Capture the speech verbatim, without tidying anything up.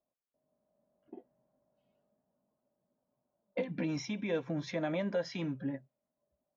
El principio de funcionamiento es simple.